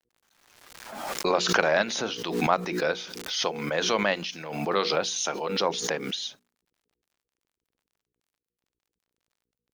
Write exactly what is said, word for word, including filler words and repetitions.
Les creences dogmàtiques són més o menys nombroses segons els temps.